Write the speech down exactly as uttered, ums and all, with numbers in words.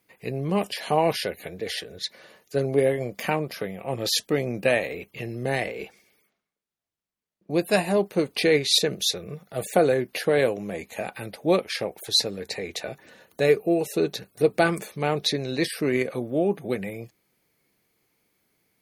in much harsher conditions than we are encountering on a spring day in May. With the help of Jay Simpson, a fellow trail maker and workshop facilitator, they authored the Banff Mountain Literary Award-winning